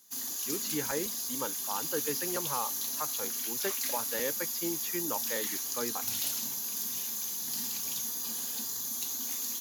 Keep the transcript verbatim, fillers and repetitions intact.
小至喺市民反對嘅聲音下拆除古蹟或者逼遷村落嘅原居民。